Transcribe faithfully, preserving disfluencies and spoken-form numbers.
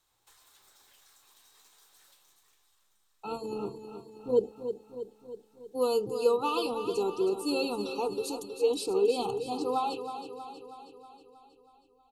嗯，我我我我游蛙泳比较多，自由泳还不是特别熟练，但是蛙泳。